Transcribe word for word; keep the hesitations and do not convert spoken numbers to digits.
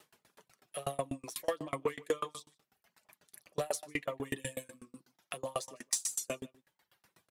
Um, as far as my weight goes, last week I weighed in, I lost like seven,